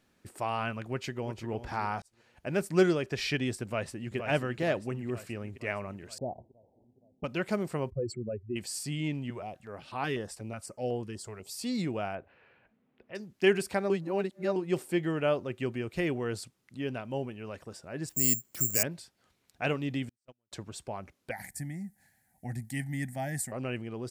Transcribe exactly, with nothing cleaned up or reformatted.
fine. Like what you're going what through you're will going pass. Through. And that's literally like the shittiest advice that you could ever get when you were feeling down on yourself. But they're coming from a place where like they've seen you at your highest, and that's all they sort of see you at. And they're just kind of like, you know, you'll, you'll figure it out, like you'll be okay. Whereas you're in that moment, you're like, listen, I just need to vent. I don't need even someone to respond back to me or to give me advice, or I'm not even going to listen.